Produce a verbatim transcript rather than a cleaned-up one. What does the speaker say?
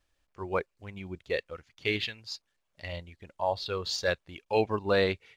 for what when you would get notifications. And you can also set the overlay